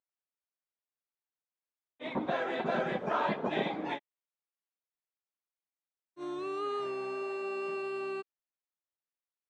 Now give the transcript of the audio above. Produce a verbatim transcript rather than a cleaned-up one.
Very, very frightening.